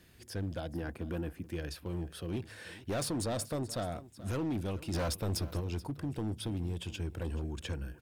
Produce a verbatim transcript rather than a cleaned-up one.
Chcem dať nejaké benefity aj svojmu psovi. Ja som zástanca, veľmi veľký zástanca toho, že kúpim tomu psovi niečo, čo je pre ňoho určené.